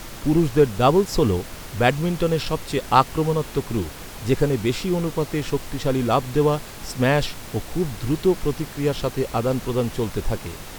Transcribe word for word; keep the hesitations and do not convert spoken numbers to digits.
পুরুষদের ডাবলস হল ব্যাডমিন্টনের সবচেয়ে আক্রমণাত্মক রূপ, যেখানে বেশি অনুপাতে শক্তিশালী লাফ দেওয়া, স্ম্যাশ ও খুব দ্রুত প্রতিক্রিয়ার সাথে আদান প্রদান চলতে থাকে।